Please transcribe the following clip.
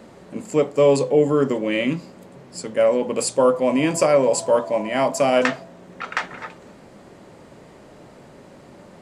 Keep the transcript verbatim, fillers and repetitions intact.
and flip those over the wing. So we've got a little bit of sparkle on the inside, a little sparkle on the outside.